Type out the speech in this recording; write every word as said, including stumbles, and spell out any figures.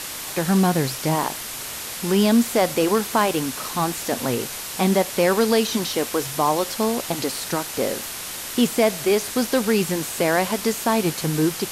After her mother's death, Liam said they were fighting constantly and that their relationship was volatile and destructive. He said this was the reason Sarah had decided to move to